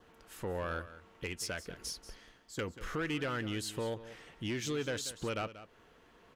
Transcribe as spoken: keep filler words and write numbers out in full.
for eight seconds. So pretty darn useful. Usually they're split up